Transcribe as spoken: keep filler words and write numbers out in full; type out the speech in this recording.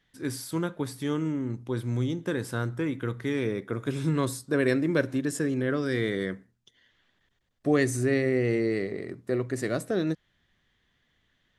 Es una cuestión pues muy interesante y creo que creo que nos deberían de invertir ese dinero de pues de, de lo que se gasta en